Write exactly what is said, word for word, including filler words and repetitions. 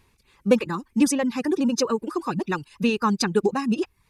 Bên cạnh đó, New Zealand hay các nước Liên minh châu Âu cũng không khỏi mất lòng vì còn chẳng được bộ ba Mỹ.